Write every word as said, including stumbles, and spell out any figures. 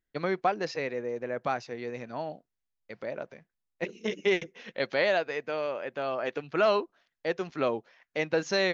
Yo me vi un par de series de, del espacio y yo dije, no, espérate. Espérate, esto, esto, esto es un flow, esto es un flow. Entonces,